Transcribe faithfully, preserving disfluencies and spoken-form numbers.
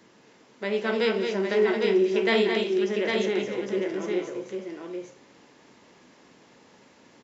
But he come back with sometimes like he tell he take person that person is okay and all this and all this